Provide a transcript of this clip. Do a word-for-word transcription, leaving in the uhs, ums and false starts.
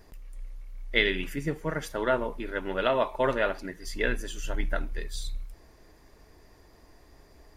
El edificio fue restaurado y remodelado acorde a las necesidades de sus habitantes.